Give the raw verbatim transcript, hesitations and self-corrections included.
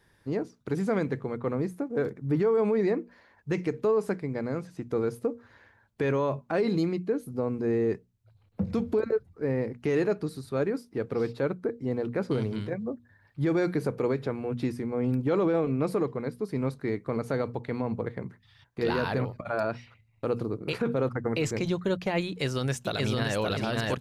Mías, precisamente como economista, eh, yo veo muy bien de que todos saquen ganancias y todo esto, pero hay límites donde tú puedes eh, querer a tus usuarios y aprovecharte, y en el caso de Ujú. Nintendo, yo veo que se aprovecha muchísimo, y yo lo veo no solo con esto, sino es que con la saga Pokémon, por ejemplo, que ya tema Claro. para, para otro, Eh, para otra Es que conversación. yo creo que ahí es donde está la mina de oro, ¿sabes?